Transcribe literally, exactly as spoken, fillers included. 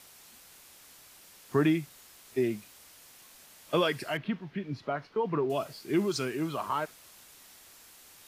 Pretty big. I like I keep repeating spectacle, but it was. It was a it was a high